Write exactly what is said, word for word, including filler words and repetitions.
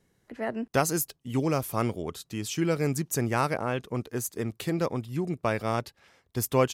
werden. Das ist Jola Vanroth. Die ist Schülerin, siebzehn Jahre alt und ist im Kinder- und Jugendbeirat des Deutschen